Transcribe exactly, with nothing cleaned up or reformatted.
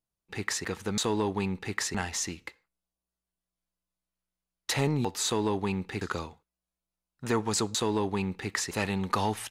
pixie of the solo wing pixie I seek. Ten-year-old solo wing pixie ago, there was a solo wing pixie that engulfed